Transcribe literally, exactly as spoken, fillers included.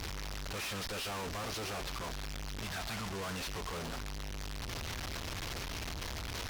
To się zdarzało bardzo rzadko i dlatego była niespokojna.